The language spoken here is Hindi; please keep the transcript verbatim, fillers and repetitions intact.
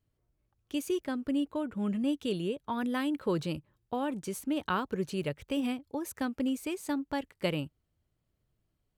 किसी कंपनी को ढूंढने के लिए ऑनलाइन खोजें और जिसमें आप रुचि रखते हैं उस कंपनी से संपर्क करें।